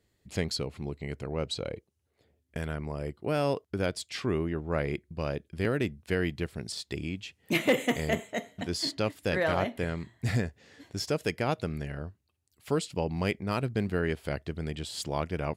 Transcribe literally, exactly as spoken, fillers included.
think so from looking at their website. And I'm like, well, that's true. You're right. But they're at a very different stage. And the stuff that really? got them, the stuff that got them there, first of all, might not have been very effective, and they just slogged it out